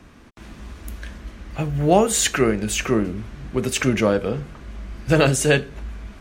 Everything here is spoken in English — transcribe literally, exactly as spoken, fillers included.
I was screwing the screw with a screwdriver. Then I said,